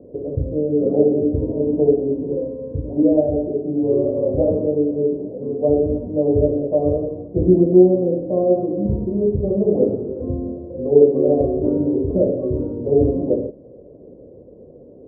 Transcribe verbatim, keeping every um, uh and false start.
the omission and commission. We ask that you will uh, wipe them as white as snow, Heavenly Father, that you would know them as far as the east is from the west. Lord, we ask that you would touch those who are